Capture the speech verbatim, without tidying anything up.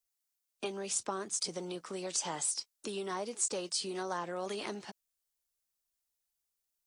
In response to the nuclear test, the United States unilaterally imposed